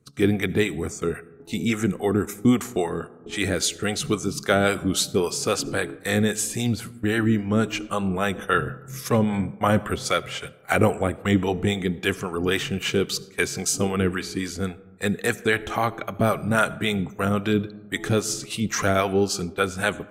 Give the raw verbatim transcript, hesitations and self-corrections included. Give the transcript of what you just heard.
getting a date with her. He even ordered food for her. She has strengths with this guy who's still a suspect, and it seems very much unlike her from my perception. I don't like Mabel being in different relationships, kissing someone every season. And if they talk about not being grounded because he travels and doesn't have a